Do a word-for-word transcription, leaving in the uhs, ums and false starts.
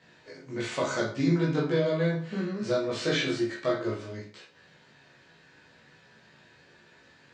מפחדים לדבר עליהם, mm-hmm. זה הנושא של זקפה גברית.